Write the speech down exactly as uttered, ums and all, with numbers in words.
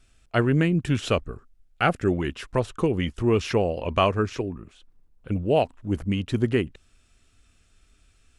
I remained to supper, after which Prascovy threw a shawl about her shoulders, and walked with me to the gate.